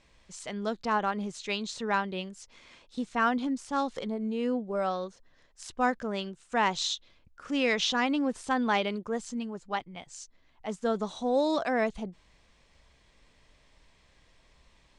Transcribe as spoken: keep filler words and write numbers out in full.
and looked out on his strange surroundings, he found himself in a new world, sparkling, fresh, clear, shining with sunlight and glistening with wetness, as though the whole earth had